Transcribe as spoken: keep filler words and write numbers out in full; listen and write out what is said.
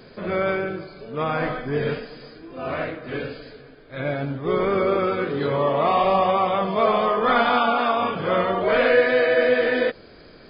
Like this, like this, and put your arm around her waist.